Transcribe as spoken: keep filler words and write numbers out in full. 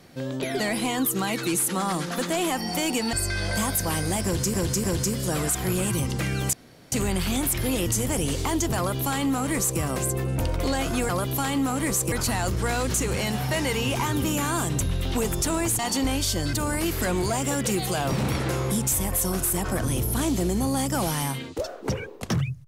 Their hands might be small, but they have big immense. That's why Lego Duo Duo Duplo was created. To enhance creativity and develop fine motor skills. Let your develop fine motor skills. Your child grow to infinity and beyond. With Toys Imagination story from Lego Duplo. Each set sold separately. Find them in the Lego aisle.